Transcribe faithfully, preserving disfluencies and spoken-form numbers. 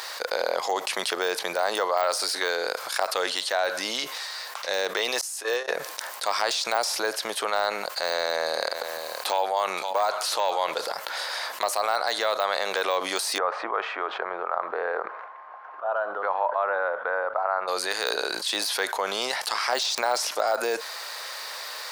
حکمی که بهت میدن یا بر اساس خطایی که کردی بین سه تا هشت نسلت میتونن تاوان باید تاوان بدن. مثلا اگه آدم انقلابی و سیاسی باشی و چه میدونم به براندازه آره به براندازه چیز فکر کنی تا هشت نسل بعد